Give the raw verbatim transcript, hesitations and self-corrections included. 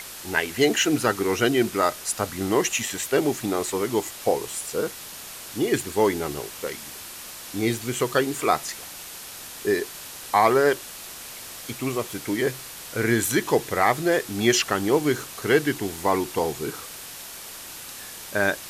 Największym zagrożeniem dla stabilności systemu finansowego w Polsce nie jest wojna na Ukrainie, nie jest wysoka inflacja, ale, i tu zacytuję, ryzyko prawne mieszkaniowych kredytów walutowych